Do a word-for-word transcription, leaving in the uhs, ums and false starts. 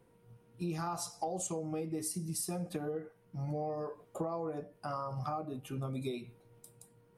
It has also made the city centre more crowded and harder to navigate.